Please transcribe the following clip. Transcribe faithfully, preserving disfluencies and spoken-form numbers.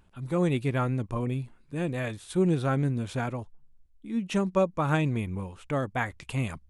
I'm going to get on the pony. Then, as soon as I'm in the saddle, you jump up behind me and we'll start back to camp."